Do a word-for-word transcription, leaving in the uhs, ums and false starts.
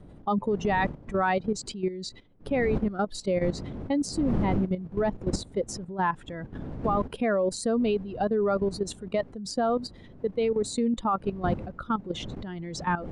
Uncle Jack dried his tears, carried him upstairs, and soon had him in breathless fits of laughter, while Carol so made the other Ruggleses forget themselves that they were soon talking like accomplished diners out.